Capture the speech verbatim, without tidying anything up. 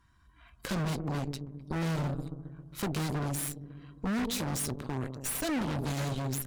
commitment, love, forgiveness, mutual support, similar values,